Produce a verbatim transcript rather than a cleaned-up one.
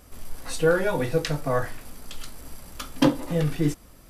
stereo, we hook up our M P